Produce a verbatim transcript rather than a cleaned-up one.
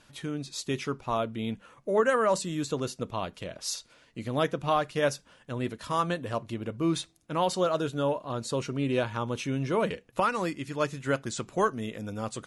iTunes, Stitcher, Podbean, or whatever else you use to listen to podcasts. You can like the podcast and leave a comment to help give it a boost, and also let others know on social media how much you enjoy it. Finally, if you'd like to directly support me and the Not So